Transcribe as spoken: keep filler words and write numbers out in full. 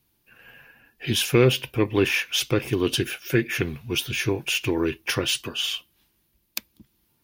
His first publish speculative fiction was the short story "Trespass".